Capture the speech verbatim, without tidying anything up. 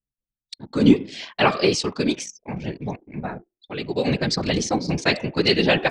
Connu. Alors et sur le comics, en gé bon, bah, sur Lego, bon, on est quand même sur de la licence, donc c'est vrai qu'on connaît déjà le